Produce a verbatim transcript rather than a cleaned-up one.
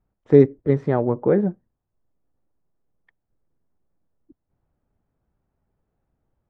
Você pensa em alguma coisa?